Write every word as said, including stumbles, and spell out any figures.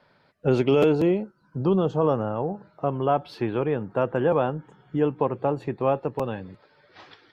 Església d'una sola nau, amb l'absis orientat a llevant i el portal situat a ponent.